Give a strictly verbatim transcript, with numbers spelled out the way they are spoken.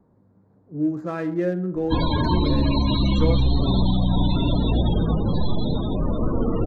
Usayen go to